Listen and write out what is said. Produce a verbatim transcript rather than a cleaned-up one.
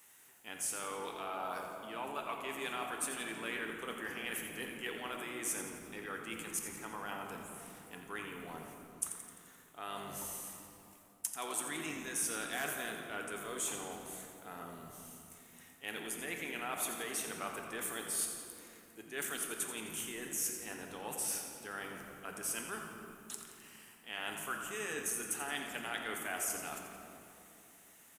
And so uh, y'all, I'll give you an opportunity later to put up your hand if you didn't get one of these, and maybe our deacons can come around and, and bring you one. Um, I was reading this uh, Advent uh, devotional, um, and it was making an observation about the difference the difference between kids and adults during uh, December. And for kids, the time cannot go fast enough.